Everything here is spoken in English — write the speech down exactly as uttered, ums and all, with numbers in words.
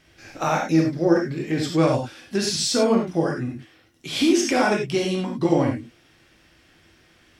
uh, important as well. This is so important. He's got a game going.